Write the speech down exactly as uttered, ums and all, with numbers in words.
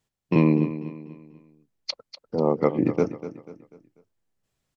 Mm, ho capito.